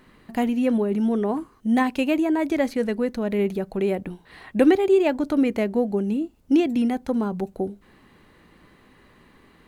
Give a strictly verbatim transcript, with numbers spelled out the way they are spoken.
akaririe mweri muno na akĩgeria na njĩra ciothe gwĩtwarĩrĩria kũrĩ andũ. Ndũmĩrĩri ĩrĩa ngũtũmĩte ngũngũni, niĩ ndinatũma mbũkũ.